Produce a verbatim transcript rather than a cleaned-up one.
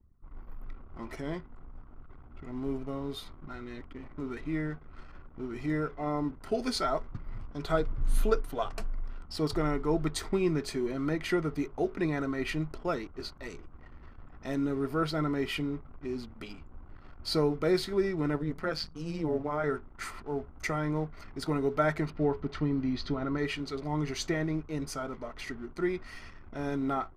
Okay. Gonna move those. Move it here. Move it here. Um, pull this out and type flip-flop. So it's gonna go between the two, and make sure that the opening animation play is A, and the reverse animation is B. So basically, whenever you press E or Y or, tr or triangle, it's going to go back and forth between these two animations as long as you're standing inside of Box Trigger three and not